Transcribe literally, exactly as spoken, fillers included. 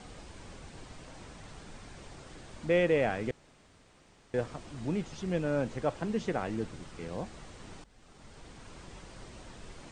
네네, 알겠습니다. 문의 주시면은 제가 반드시 알려드릴게요.